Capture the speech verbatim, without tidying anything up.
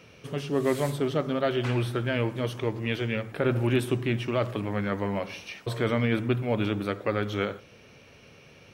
Właściwie godzący w żadnym razie nie uzasadniają wniosku o wymierzenie kary dwudziestu pięciu lat pozbawienia wolności. Oskarżony jest zbyt młody, żeby zakładać, że